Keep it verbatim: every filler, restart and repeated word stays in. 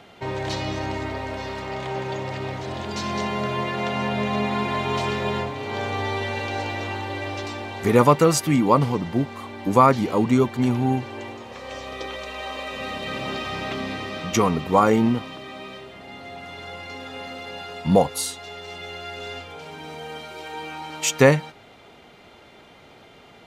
Vydavatelství One Hot Book uvádí audioknihu John Gwynne Moc. Čte